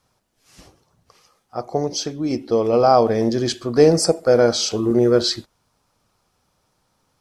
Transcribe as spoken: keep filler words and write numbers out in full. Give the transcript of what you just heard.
Ha conseguito la laurea in giurisprudenza presso l'Università